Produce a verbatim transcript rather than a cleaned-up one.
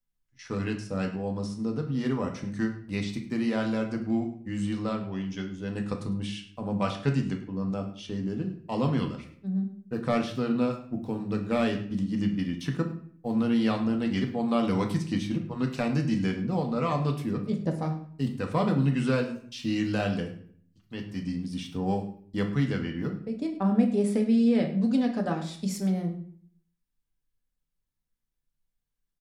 şöhret sahibi olmasında da bir yeri var. Çünkü geçtikleri yerlerde bu yüzyıllar boyunca üzerine katılmış ama başka dilde kullanılan şeyleri alamıyorlar. Hı hı. Ve karşılarına bu konuda gayet bilgili biri çıkıp onların yanlarına gelip onlarla vakit geçirip bunu kendi dillerinde onlara anlatıyor. İlk defa. İlk defa ve bunu güzel şiirlerle, hikmet dediğimiz işte o yapıyla veriyor. Peki Ahmet Yesevi'ye bugüne kadar isminin